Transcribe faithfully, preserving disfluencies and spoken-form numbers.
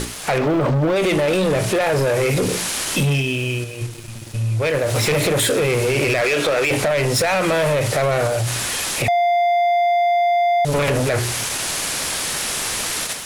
algunos mueren ahí en la playa, ¿eh? y, y bueno, la cuestión es que los, eh, el avión todavía estaba en llamas, estaba eh, bueno, la